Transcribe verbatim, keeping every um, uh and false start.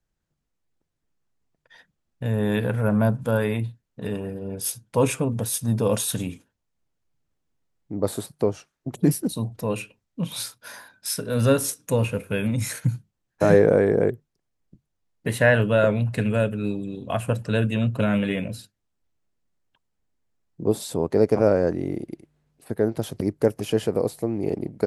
آه، الرامات بقى ايه؟ آه، ستاشر بس دي دي ار ثري. بس ستاشر. ستاشر. س- زي ستاشر فاهمني. ايوه ايوه ايوه. مش عارف بقى، ممكن بقى بالعشر تلاف دي ممكن اعمل ايه مثلا؟ بص هو كده كده يعني، الفكرة ان انت عشان تجيب كارت الشاشة ده اصلا يعني